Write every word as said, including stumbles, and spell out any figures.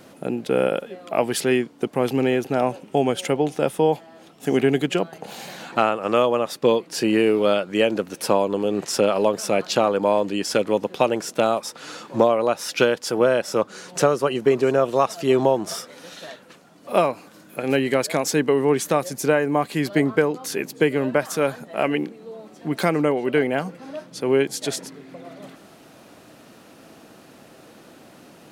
and uh, obviously the prize money is now almost trebled, therefore I think we're doing a good job. And I know when I spoke to you uh, at the end of the tournament uh, alongside Charlie Maunder, you said, well, the planning starts more or less straight away. So tell us what you've been doing over the last few months. Oh, I know you guys can't see, but we've already started today. The marquee's being built. It's bigger and better. I mean, we kind of know what we're doing now. So it's just